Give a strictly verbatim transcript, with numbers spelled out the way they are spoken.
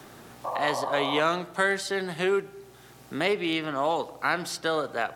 As a young person who, maybe even old, I'm still at that